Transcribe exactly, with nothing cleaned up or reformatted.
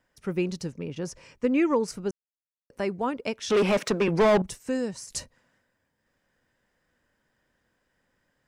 preventative measures, the new rules for business, they won't actually have to be robbed first.